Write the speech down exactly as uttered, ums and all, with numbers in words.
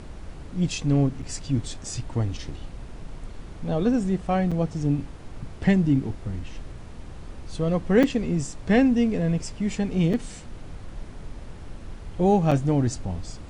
each node executes sequentially. Now let us define what is a pending operation. So an operation is pending in an execution if O has no response.